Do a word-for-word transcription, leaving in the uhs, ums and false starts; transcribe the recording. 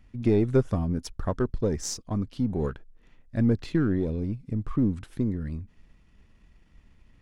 He gave the thumb its proper place on the keyboard and materially improved fingering.